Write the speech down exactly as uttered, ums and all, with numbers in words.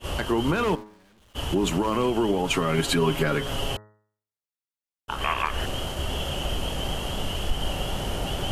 Sacramento was run over while trying to steal a caddy.